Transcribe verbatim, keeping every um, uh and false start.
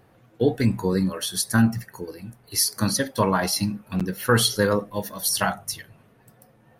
Open coding or substantive coding is conceptualizing on the first level of abstraction.